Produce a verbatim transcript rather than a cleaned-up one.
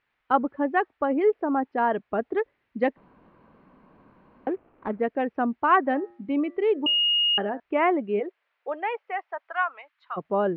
अबखज़क पहिल समाचार पत्र जकर आ जकर संपादन दिमित्री गुप्ता द्वारा कयल गेल उन्नैस सए सत्रह में छपल।